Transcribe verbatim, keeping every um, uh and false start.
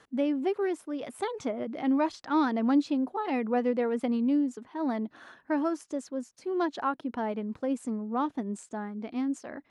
They vigorously assented and rushed on, and when she inquired whether there was any news of Helen, her hostess was too much occupied in placing Rothenstein to answer.